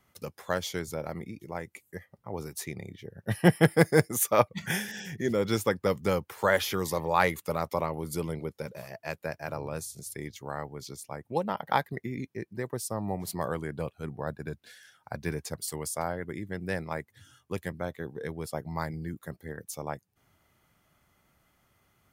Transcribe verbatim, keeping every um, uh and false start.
the pressures that I mean, like I was a teenager, so you know, just like the the pressures of life that I thought I was dealing with that at that adolescent stage where I was just like, well, not I can. It, it, there were some moments in my early adulthood where I did it. I did attempt suicide, but even then, like looking back, it, it was like minute compared to like